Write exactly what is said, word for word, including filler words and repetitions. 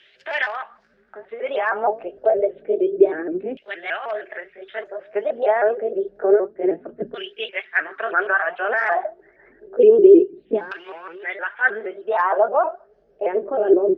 Però consideriamo che quelle schede bianche, quelle oltre seicento schede bianche, dicono che le forze politiche stanno provando a ragionare. Quindi siamo nella fase del dialogo e ancora non